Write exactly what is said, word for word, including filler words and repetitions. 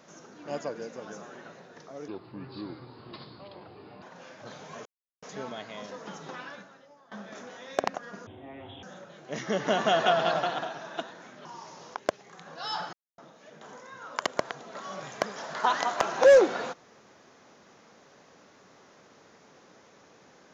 No, it's all good. It's all good. I already got free too. Two in my hand. Woo!